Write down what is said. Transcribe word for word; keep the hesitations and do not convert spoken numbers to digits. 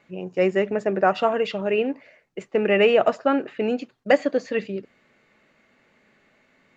يعني أنتِ عايزة لِك مثلًا بتاع شهر، شهرين استمرارية أصلًا في إن أنتِ بس تصرفي.